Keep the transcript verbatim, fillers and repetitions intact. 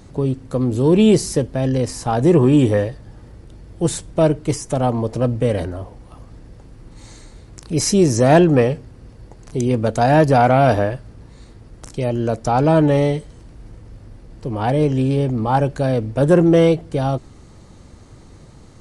कोई कमज़ोरी इससे पहले सादिर हुई है उस पर किस तरह मुतनब्बे रहना होगा। इसी ज़ैल में ये बताया जा रहा है कि अल्लाह ताला ने तुम्हारे लिए मारका बदर में क्या